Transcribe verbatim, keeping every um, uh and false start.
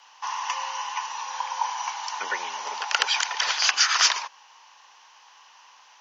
I'm bringing you a little bit closer to this.